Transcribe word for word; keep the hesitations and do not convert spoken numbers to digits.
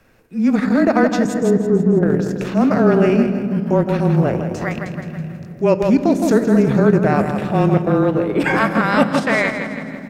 You've heard arches say for years, come early or come late. Right. Well, people certainly heard about come early. Uh-huh, sure.